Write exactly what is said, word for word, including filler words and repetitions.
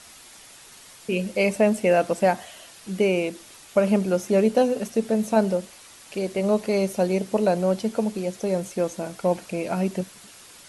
Sí, esa ansiedad, o sea, de, por ejemplo, si ahorita estoy pensando que tengo que salir por la noche, es como que ya estoy ansiosa, como que, ay, te-